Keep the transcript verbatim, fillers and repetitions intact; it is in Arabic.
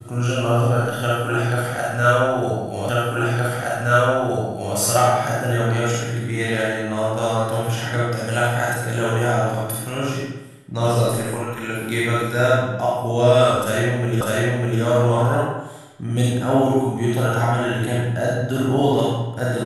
التكنولوجيا النهارده بقت داخلة في كل حاجة في حياتنا و ومأثرة على حياتنا اليومية بشكل كبير. يعني النهارده أنت مفيش حاجة بتعملها في حياتك إلا وليها علاقة بالتكنولوجيا. النهارده تليفونك اللي في جيبك ده أقوى تقريبا تقريبا مليار مرة من أول كمبيوتر اتعمل اللي كان قد الأوضة قد